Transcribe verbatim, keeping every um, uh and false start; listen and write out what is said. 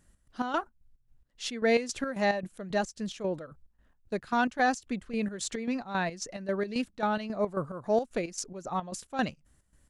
Huh? She raised her head from Destin's shoulder. The contrast between her streaming eyes and the relief dawning over her whole face was almost funny.